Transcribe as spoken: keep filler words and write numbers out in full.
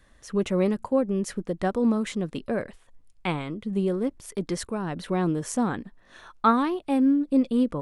which are in accordance with the double motion of the earth and the ellipse it describes round the sun, I am enabled